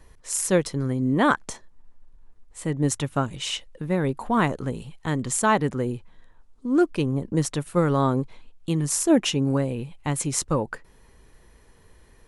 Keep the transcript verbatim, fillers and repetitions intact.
"Certainly not," said Mister Fyshe, very quietly and decidedly, looking at Mister Furlong in a searching way as he spoke.